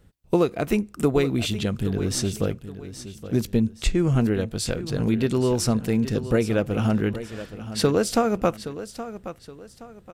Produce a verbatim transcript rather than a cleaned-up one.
Well, look, I think the way we should jump into this is like, it's been two hundred episodes, and we did a little something to break it up at one hundred. So let's talk about. So let's talk about. So let's talk about.